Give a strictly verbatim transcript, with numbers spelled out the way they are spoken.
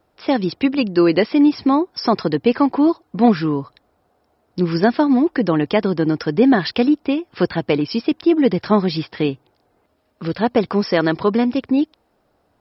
Service public d'eau et d'assainissement, Centre de Pécancourt, bonjour. Nous vous informons que dans le cadre de notre démarche qualité, votre appel est susceptible d'être enregistré. Votre appel concerne un problème technique?